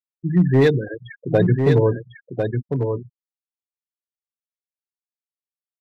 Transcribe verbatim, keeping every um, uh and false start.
viver, né? Dificuldade econômica, dificuldade econômica.